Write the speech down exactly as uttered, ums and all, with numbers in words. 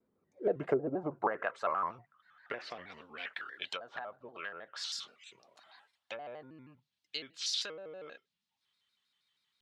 Yeah, because it is a breakup song. Best song on the record. It does have the lyrics. And it's, uh,